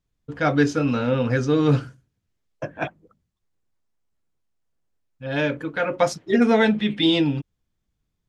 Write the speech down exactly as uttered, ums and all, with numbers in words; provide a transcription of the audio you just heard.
de cabeça não, resolve. É, porque o cara passa o dia resolvendo pepino.